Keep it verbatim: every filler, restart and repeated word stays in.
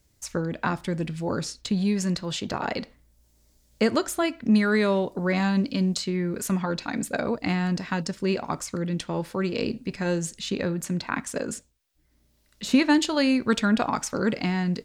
transferred after the divorce to use until she died. It looks like Muriel ran into some hard times, though, and had to flee Oxford in twelve forty-eight because she owed some taxes. She eventually returned to Oxford, and